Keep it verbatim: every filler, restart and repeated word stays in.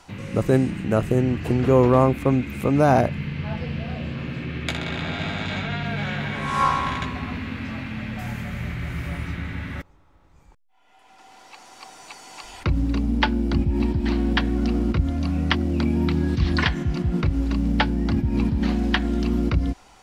Nothing, nothing can go wrong from, from that.